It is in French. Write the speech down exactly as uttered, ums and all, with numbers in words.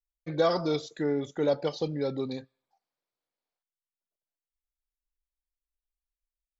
garde ce que, ce que la personne lui a donné.